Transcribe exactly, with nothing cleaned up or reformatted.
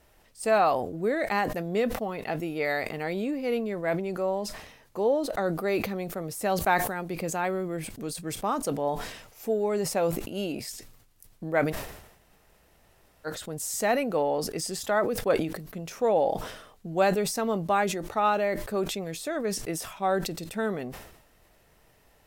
So we're at the midpoint of the year, and are you hitting your revenue goals? Goals are great coming from a sales background because I was responsible for the Southeast revenue. When setting goals is to start with what you can control. Whether someone buys your product, coaching, or service is hard to determine.